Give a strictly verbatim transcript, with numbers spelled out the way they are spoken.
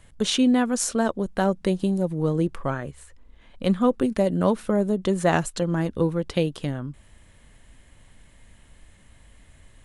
but she never slept without thinking of Willie Price and hoping that no further disaster might overtake him.